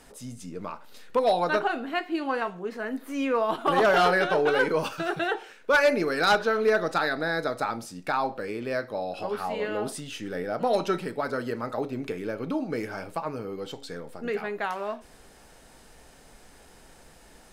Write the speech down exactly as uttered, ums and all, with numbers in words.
知字啊嘛。不過我覺得佢唔 happy， 我又唔會想知喎、啊。你又有你嘅道理喎、啊。不過 anyway 啦，將呢一個責任咧就暫時交俾呢一個學校老師處理啦。不過我最奇怪就係夜晚九點幾咧，佢都未係翻去佢個宿舍度瞓覺。未瞓覺咯。